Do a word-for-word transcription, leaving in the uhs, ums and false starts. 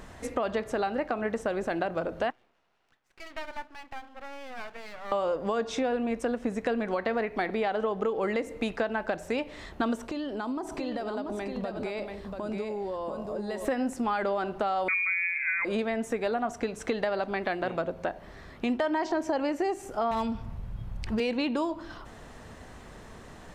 Projects ಎಲ್ಲ ಅಂದರೆ community service under ಬರುತ್ತೆ. ಸ್ಕಿಲ್ ಡೆವಲಪ್ಮೆಂಟ್ ಅಂದರೆ ಅದೇ ವರ್ಚುವಲ್ ಮೀಟ್ಸ್ ಅಲ್ಲಿ physical meet what ever it ಮಾಡಿ ಬಿ ಯಾರಾದರೂ ಒಬ್ಬರು ಒಳ್ಳೆ ಸ್ಪೀಕರ್ನ ಕರೆಸಿ ನಮ್ಮ ಸ್ಕಿಲ್ ನಮ್ಮ ಸ್ಕಿಲ್ ಡೆವಲಪ್ಮೆಂಟ್ ಬಗ್ಗೆ ಒಂದು ಒಂದು ಲೆಸನ್ಸ್ ಮಾಡೋ ಅಂತ ಈವೆಂಟ್ಸಿಗೆಲ್ಲ ನಾವು ಸ್ಕಿಲ್ ಸ್ಕಿಲ್ ಡೆವಲಪ್ಮೆಂಟ್ ಅಂಡರ್ ಬರುತ್ತೆ. International services where we do